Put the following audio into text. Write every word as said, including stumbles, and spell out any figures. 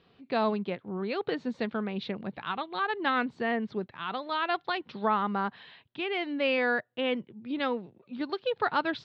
go and get real business information without a lot of nonsense, without a lot of like drama. Get in there and, you know, you're looking for other